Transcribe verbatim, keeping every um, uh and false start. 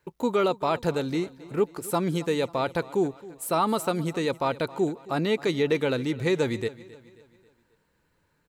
ಋಕ್ಕುಗಳ ಪಾಠದಲ್ಲಿ ಋಕ್ ಸಂಹಿತೆಯ ಪಾಠಕ್ಕೂ ಸಾಮ ಸಂಹಿತೆಯ ಪಾಠಕ್ಕೂ ಅನೇಕ ಎಡೆಗಳಲ್ಲಿ ಭೇದವಿದೆ.